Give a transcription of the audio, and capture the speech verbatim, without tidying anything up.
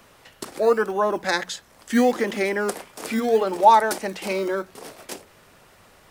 ordered Rotopacks fuel container, fuel and water container,